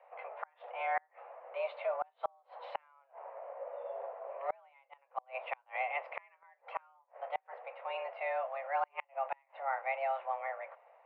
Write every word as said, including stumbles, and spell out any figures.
compressed air. These two whistles sound really identical to each other. It's kind of hard to tell the difference between the two. We really had to go back through our videos when we were recording.